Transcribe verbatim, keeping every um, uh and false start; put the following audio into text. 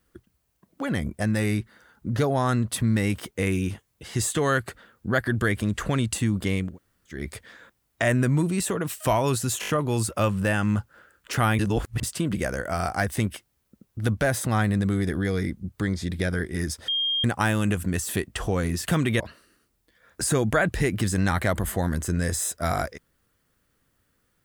winning. And they go on to make a historic, record-breaking twenty-two game streak. And the movie sort of follows the struggles of them trying to hold this team together. Uh, I think the best line in the movie that really brings you together is an island of misfit toys come together. So Brad Pitt gives a knockout performance in this. Uh,